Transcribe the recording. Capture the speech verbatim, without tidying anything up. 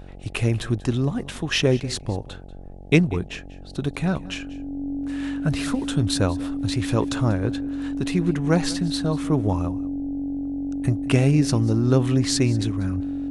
he came to a delightful shady spot, in which stood a couch. And he thought to himself, as he felt tired, that he would rest himself for a while and gaze on the lovely scenes around